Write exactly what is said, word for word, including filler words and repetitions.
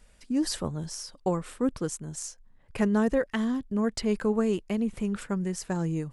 Usefulness or fruitlessness can neither add nor take away anything from this value.